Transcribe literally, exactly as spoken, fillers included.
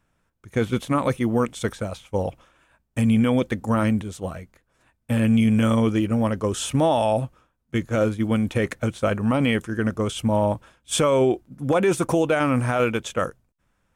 because it's not like you weren't successful, and you know what the grind is like, and you know that you don't want to go small because you wouldn't take outside money if you're going to go small. So what is the cool down and how did it start?